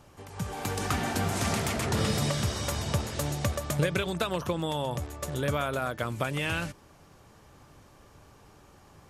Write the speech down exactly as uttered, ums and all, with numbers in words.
Le preguntamos cómo le va la campaña.